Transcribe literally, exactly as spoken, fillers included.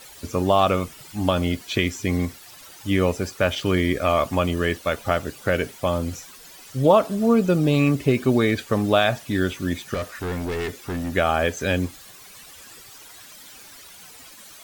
There's a lot of money chasing yields, especially uh, money raised by private credit funds. What were the main takeaways from last year's restructuring wave for you guys? And